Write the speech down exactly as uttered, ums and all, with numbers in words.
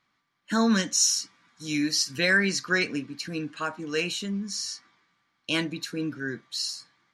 Helmets use varies greatly between populations and between groups.